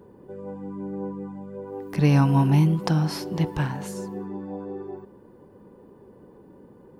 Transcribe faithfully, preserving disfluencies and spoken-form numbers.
Creo momentos de paz.